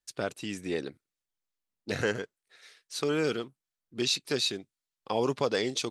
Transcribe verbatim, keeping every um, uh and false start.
Ekspertiz diyelim. Soruyorum. Beşiktaş'ın Avrupa'da en çok